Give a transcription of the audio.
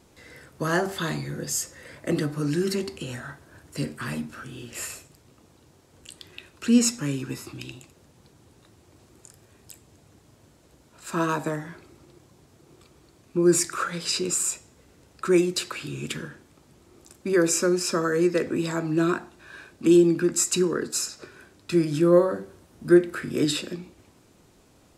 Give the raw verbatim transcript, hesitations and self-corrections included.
wildfires, and the polluted air that I breathe. Please pray with me. Father, most gracious, great Creator, we are so sorry that we have not been good stewards to your good creation.